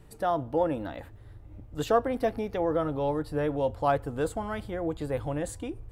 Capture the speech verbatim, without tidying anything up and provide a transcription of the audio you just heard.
style boning knife. The sharpening technique that we're going to go over today will apply to this one right here, which is a Honiski.